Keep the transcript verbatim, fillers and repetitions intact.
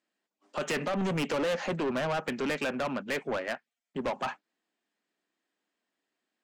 พอเจนปั๊บมันจะมีตัวเลขให้ดูไหมว่าเป็นตัวเลขแรนดอมเหมือนเลขหวยอะมีบอกปะ